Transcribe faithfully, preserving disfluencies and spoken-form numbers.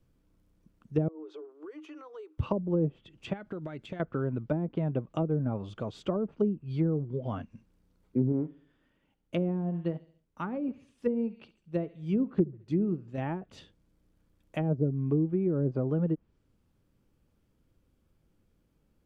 that was originally published chapter by chapter in the back end of other novels called Starfleet Year One. Mm-hmm. And I think that you could do that as a movie or as a limited